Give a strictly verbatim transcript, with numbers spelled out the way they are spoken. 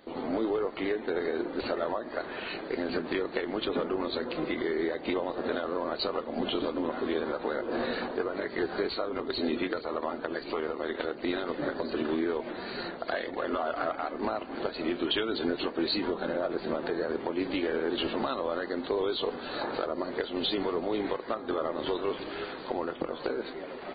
muy buenos clientes de, de Salamanca, en el sentido que hay muchos alumnos aquí, y aquí vamos a tener una charla con muchos alumnos que vienen de afuera, de manera que ustedes saben lo que significa Salamanca en la historia de América Latina, lo que ha contribuido a, bueno, a, a armar las instituciones en nuestros principios generales en materia de política y de derechos humanos, ¿verdad? Que en todo eso Salamanca es un símbolo muy importante para nosotros, como lo es para ustedes.